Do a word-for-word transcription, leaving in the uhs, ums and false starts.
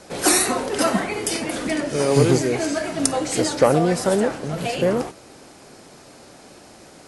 What we're going to do is we're going to uh, what is this? Look at the motion astronomy assignment? Okay.